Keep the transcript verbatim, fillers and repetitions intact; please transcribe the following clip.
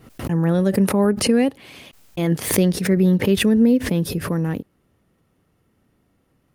I'm really looking forward to it. And thank you for being patient with me. Thank you for not